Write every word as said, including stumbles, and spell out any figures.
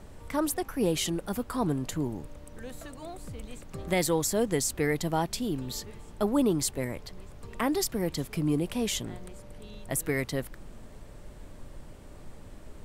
comes the creation of a common tool. There's also the spirit of our teams, a winning spirit, and a spirit of communication, a spirit of